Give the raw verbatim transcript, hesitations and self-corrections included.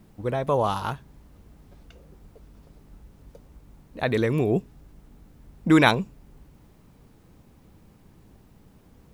กูก็ได้ปะวะอ่ะเดี๋ยวเลี้ยงหมูดูหนัง